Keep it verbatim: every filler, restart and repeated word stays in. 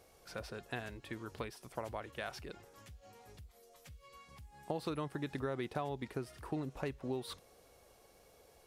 access it and to replace the throttle body gasket. Also, don't forget to grab a towel because the coolant pipe will